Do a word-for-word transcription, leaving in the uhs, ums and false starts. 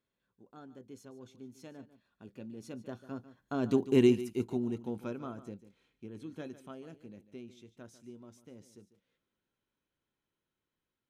u għandha disa' u għoxrin sena għalkemm l-isem tagħha għadu irid ikun ikkonfermat. Jirriżulta li tfajla kienet tgħix ta' Slima stess.